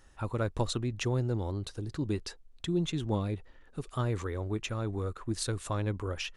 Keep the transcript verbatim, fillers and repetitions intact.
How could I possibly join them on to the little bit, two inches wide, of ivory on which I work with so fine a brush